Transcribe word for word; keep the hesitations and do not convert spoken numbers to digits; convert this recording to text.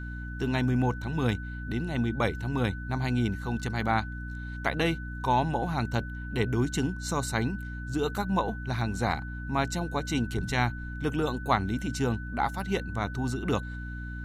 từ ngày mười một tháng mười đến ngày mười bảy tháng mười năm hai nghìn không trăm hai mươi ba. Tại đây có mẫu hàng thật để đối chứng so sánh giữa các mẫu là hàng giả mà trong quá trình kiểm tra, lực lượng quản lý thị trường đã phát hiện và thu giữ được.